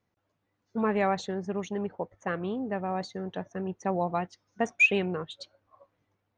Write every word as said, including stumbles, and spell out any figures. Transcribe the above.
Umawiała się z różnymi chłopcami, dawała się czasami całować, bez przyjemności.